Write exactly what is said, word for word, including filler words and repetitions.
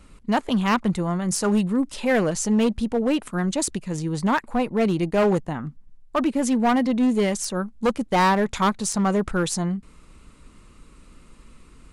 Nothing happened to him, and so he grew careless and made people wait for him just because he was not quite ready to go with them, or because he wanted to do this or look at that or talk to some other person.